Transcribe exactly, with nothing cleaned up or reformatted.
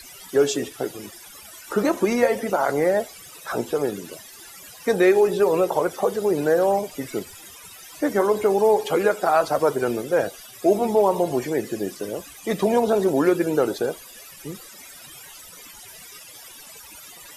열 시 이십팔 분. 그게 브이아이피 방의 강점입니다. 그게 네 곳이 오늘 거래 터지고 있네요. 기준. 결론적으로 전략 다 잡아드렸는데 오 분봉 한번 보시면 이렇게 돼 있어요. 이 동영상 지금 올려드린다고 그랬어요. 응?